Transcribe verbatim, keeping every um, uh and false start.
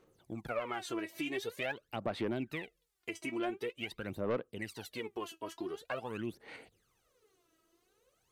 Un programa sobre cine social apasionante, estimulante y esperanzador en estos tiempos oscuros. Algo de luz